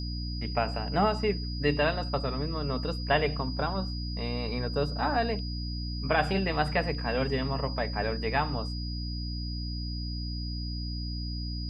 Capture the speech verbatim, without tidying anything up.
Sí pasa. No, sí, literal nos pasó lo mismo. Nosotros, dale, compramos eh, y nosotros, ah, dale. Brasil, de más que hace calor, llevemos ropa de calor, llegamos.